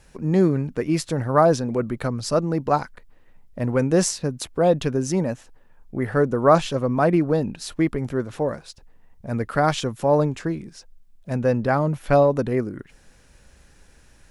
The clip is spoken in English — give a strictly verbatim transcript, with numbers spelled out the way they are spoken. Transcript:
noon the eastern horizon would become suddenly black, and when this had spread to the zenith, we heard the rush of a mighty wind sweeping through the forest, and the crash of falling trees, and then down fell the deluge.